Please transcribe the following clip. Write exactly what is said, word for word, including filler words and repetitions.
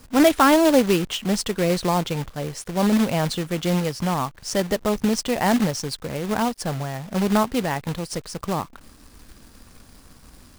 When they finally reached Mister Grey's lodging-place, the woman who answered Virginia's knock said that both Mister and Missus Grey were out somewhere, and would not be back until six o'clock.